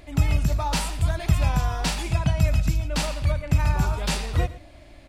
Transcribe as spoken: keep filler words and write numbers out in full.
And used about six hundred times. We got A F G in the motherfucking house.